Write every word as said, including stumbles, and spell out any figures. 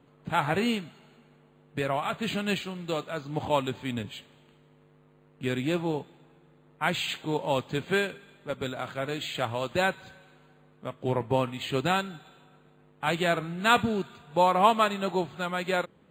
تحریم براءتش رو نشون داد از مخالفینش. گریه و اشک و عاطفه و بالاخره شهادت و قربانی شدن. اگر نبود، بارها من اینو گفتم، اگر